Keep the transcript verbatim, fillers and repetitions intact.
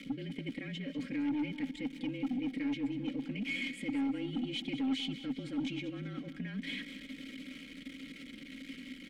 Byly ty vitráže ochráněny, tak před těmi vitrážovými okny se dávají ještě další tato zamřížovaná okna.